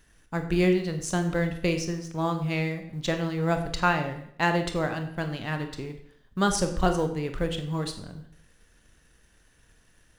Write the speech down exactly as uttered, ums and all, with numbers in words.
Our bearded and sunburned faces, long hair, and generally rough attire, added to our unfriendly attitude, must have puzzled the approaching horsemen.